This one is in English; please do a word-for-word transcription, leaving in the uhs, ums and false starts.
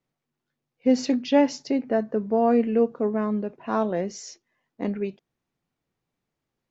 He suggested that the boy look around the palace and return.